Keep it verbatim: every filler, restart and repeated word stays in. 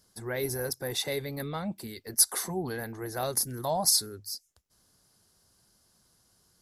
razors by shaving a monkey. It's cruel and results in lawsuits.